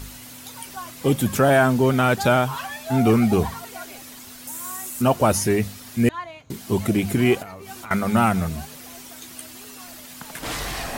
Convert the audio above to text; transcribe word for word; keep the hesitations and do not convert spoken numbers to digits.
otu triangle na-acha ndụ ndụ nọkwasị n'okirikiri anụnụ anụnụ.